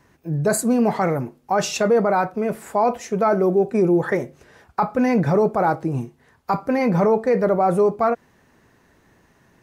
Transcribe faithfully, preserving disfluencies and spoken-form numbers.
दसवीं मुहर्रम और शब बारात में फौत शुदा लोगों की रूहें अपने घरों पर आती हैं, अपने घरों के दरवाज़ों पर